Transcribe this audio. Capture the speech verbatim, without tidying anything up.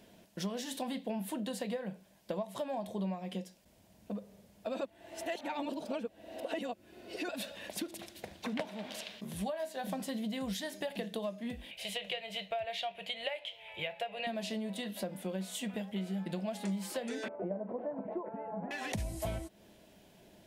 J'aurais juste envie, pour me foutre de sa gueule, d'avoir vraiment un trou dans ma raquette. Ah bah... Ah bah... Voilà, c'est la fin de cette vidéo, j'espère qu'elle t'aura plu. Si c'est le cas, n'hésite pas à lâcher un petit like et à t'abonner à ma chaîne YouTube, ça me ferait super plaisir. Et donc moi je te dis salut et à la prochaine.